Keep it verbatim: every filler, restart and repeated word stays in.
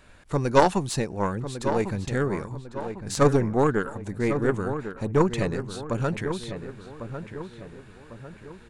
From the Gulf of Saint Lawrence to Lake Ontario, the southern border of the Great River had no tenants but hunters.